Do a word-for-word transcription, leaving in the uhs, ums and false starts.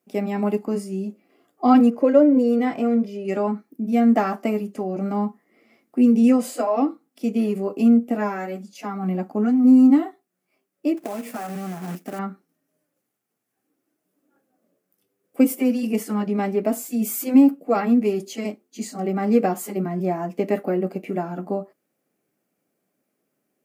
chiamiamole così, ogni colonnina è un giro di andata e ritorno, quindi io so che devo entrare, diciamo, nella colonnina e poi farne un'altra. Queste righe sono di maglie bassissime, qua invece ci sono le maglie basse e le maglie alte, per quello che è più largo.